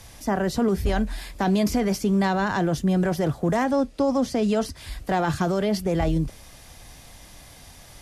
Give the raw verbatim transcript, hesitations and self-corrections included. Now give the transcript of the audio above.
esa resolución también se designaba a los miembros del jurado, todos ellos trabajadores del ayuntamiento.